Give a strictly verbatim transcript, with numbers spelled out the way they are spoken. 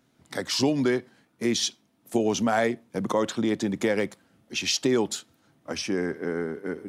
Kijk, zonde is volgens mij, heb ik ooit geleerd in de kerk... als je steelt, als je uh, uh,